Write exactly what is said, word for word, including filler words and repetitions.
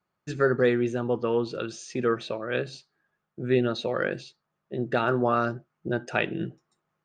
These vertebrae resemble those of "Cedarosaurus", "Venenosaurus", and "Gondwanatitan".